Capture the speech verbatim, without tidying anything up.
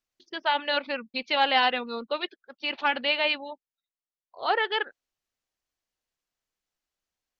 उसके सामने, और फिर पीछे वाले आ रहे होंगे उनको भी तो चीर फाड़ देगा ही वो। और अगर